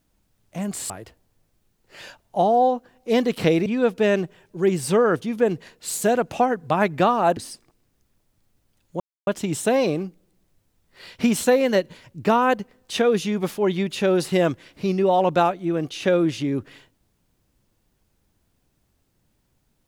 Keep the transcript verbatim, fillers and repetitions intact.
and sight. All indicating you have been reserved. You've been set apart by God. What's he saying? He's saying that God chose you before you chose him. He knew all about you and chose you.